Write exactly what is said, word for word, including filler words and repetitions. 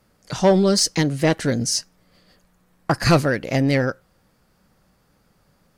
homeless and veterans are covered, and they're